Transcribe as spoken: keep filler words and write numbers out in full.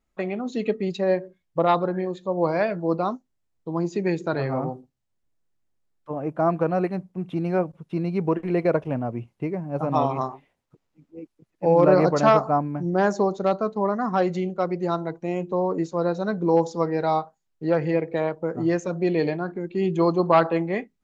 काटेंगे ना, उसी के पीछे बराबर में उसका वो है गोदाम, तो वहीं से भेजता हाँ रहेगा हाँ। वो। तो एक काम करना, लेकिन तुम चीनी का चीनी की बोरी लेके रख लेना अभी, ठीक है? ऐसा ना हाँ होगी हाँ। एक दिन और लगे पड़े अच्छा, हैं सब काम में। मैं सोच रहा था थोड़ा ना हाइजीन का भी ध्यान रखते हैं, तो इस वजह से ना ग्लोव्स वगैरह या हेयर कैप हाँ ये सब भी ले लेना, क्योंकि जो जो बांटेंगे